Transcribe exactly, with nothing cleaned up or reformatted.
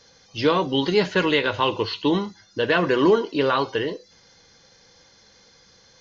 Jo voldria fer-li agafar el costum de veure l'un i l'altre.